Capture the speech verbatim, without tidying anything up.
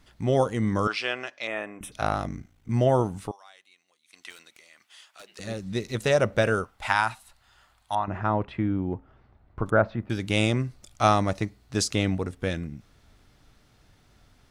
more immersion and um, more variety in what you can do in the game. Uh, if they had a better path on how to progress you through the game, um, I think this game would have been